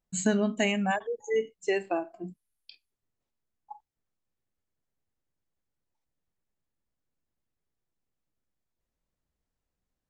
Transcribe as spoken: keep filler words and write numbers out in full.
Você não tem nada de, de exato.